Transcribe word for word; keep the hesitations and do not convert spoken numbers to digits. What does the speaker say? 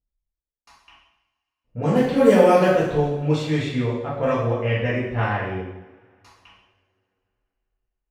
Mwanake ũrĩa wa gatatũ mũciĩ ũcio akoragwo e ndagĩtarĩ.